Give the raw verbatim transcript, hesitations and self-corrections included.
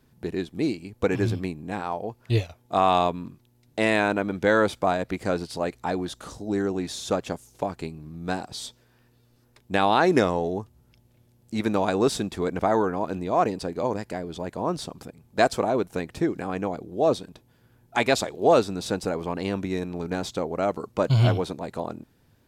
it is me, but it mm-hmm. isn't me now. Yeah. Um, and I'm embarrassed by it because it's like I was clearly such a fucking mess. Now I know, even though I listened to it, and if I were in the audience, I'd go, oh, that guy was like on something. That's what I would think too. Now I know I wasn't. I guess I was in the sense that I was on Ambien, Lunesta, whatever, but mm-hmm. I wasn't like on